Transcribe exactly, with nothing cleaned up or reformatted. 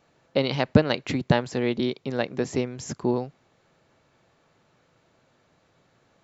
and it happened like three times already in like the same school